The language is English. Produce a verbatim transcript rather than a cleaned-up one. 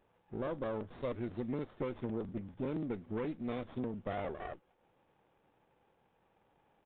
Lobo said his administration will begin the Great National Dialogue.